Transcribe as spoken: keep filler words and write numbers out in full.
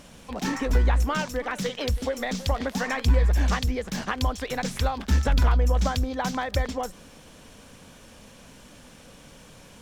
Give me a small break and say if we make fun, my friend are years and days and months in the slum. Some coming was my meal and my bed was